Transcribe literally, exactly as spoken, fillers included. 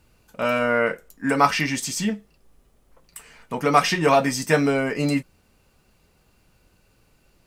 euh, le marché juste ici. Donc le marché, il y aura des items euh, inédits.